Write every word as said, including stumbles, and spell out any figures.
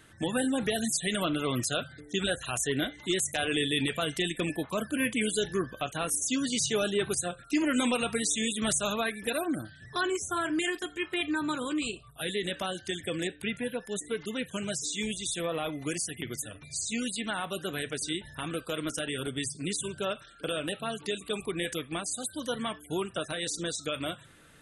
मोबाइलमा ब्यालेन्स छैन भनेर हुन्छ तिमीलाई थाहा छैन यस कार्यालयले नेपाल टेलिकमको कर्पोरेट युजर ग्रुप अर्थात सीयूजी सेवा लिएको छ तिम्रो नम्बरलाई पनि सीयूजीमा सहभागी गराउन अनि सर मेरो त प्रिपेड नम्बर हो नि अहिले नेपाल टेलिकमले प्रिपेड र पोस्टपेड दुवै फोनमा सीयूजी सेवा लागू गरिसकेको छ सीयूजीमा आबद्ध भएपछि हाम्रो कर्मचारीहरू बीच निशुल्क र नेपाल टेलिकमको नेटवर्कमा सस्तो दरमा फोन तथा एसएमएस गर्न